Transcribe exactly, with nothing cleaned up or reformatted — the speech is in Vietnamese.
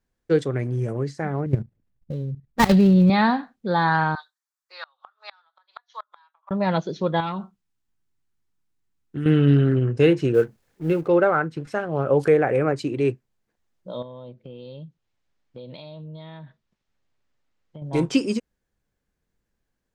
chơi trò này nhiều hay sao ấy nhỉ? Ừ. Tại vì nhá là kiểu con mèo nó toàn đi bắt chuột mà còn con mèo là sợ chuột đâu. Ừm, thế thì chỉ có nhưng câu đáp án chính xác rồi. Ok, lại đến mà chị đi. Rồi thế đến em nha. Xem Đến nào. chị chứ.